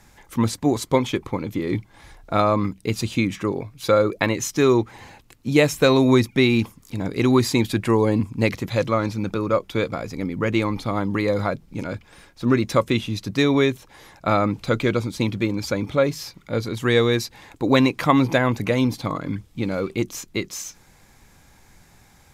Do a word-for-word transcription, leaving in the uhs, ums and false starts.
From a sports sponsorship point of view, um, it's a huge draw. So, and it's still, yes, there'll always be, you know, it always seems to draw in negative headlines in the build up to it. About is it going to be ready on time? Rio had, you know, some really tough issues to deal with. Um, Tokyo doesn't seem to be in the same place as, as Rio is. But when it comes down to games time, you know, it's it's